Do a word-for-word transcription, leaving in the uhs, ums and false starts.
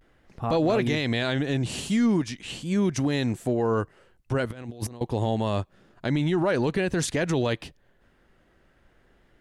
Pop but what a game, man. I mean, and huge, huge win for Brent Venables in Oklahoma. I mean, you're right. Looking at their schedule, like,